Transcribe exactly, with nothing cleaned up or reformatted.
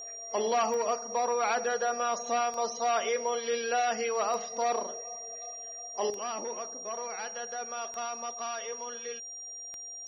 الله أكبر عدد ما صام صائم لله وأفطر. الله أكبر عدد ما قام قائم لله